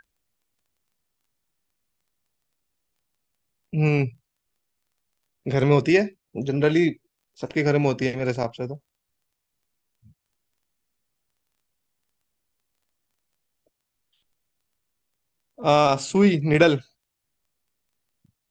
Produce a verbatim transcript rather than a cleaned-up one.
हम्म। घर में होती है जनरली, सबके घर में होती है मेरे हिसाब से तो। आ, सुई, निडल।